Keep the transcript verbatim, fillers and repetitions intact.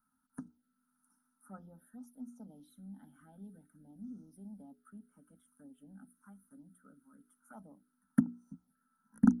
For your first installation, I highly recommend using their pre-packaged version of Python to avoid trouble.